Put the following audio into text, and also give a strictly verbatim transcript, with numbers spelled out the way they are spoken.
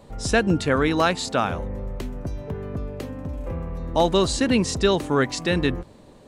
Sedentary lifestyle. Although sitting still for extended